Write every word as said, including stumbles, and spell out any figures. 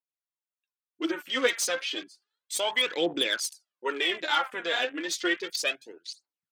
With a few exceptions, Soviet oblasts were named after their administrative centers.